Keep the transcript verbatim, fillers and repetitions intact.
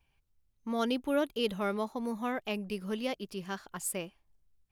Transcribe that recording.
মণিপুৰত এই ধৰ্মসমূহৰ এক দীঘলীয়া ইতিহাস আছে।